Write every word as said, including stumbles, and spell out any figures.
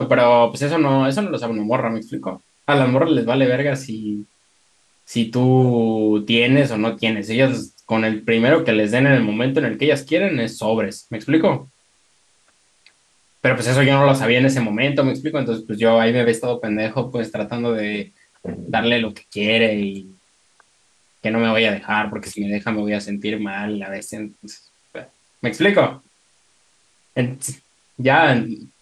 Pero pues eso no, eso no lo sabe una morra, ¿me explico? A las morras les vale verga si, si tú tienes o no tienes. Ellas con el primero que les den en el momento en el que ellas quieren es sobres, ¿me explico? Pero pues eso yo no lo sabía en ese momento, ¿me explico? Entonces pues yo ahí me había estado pendejo, pues tratando de darle lo que quiere y que no me voy a dejar, porque si me deja me voy a sentir mal a veces. Entonces, ¿me explico? En- ya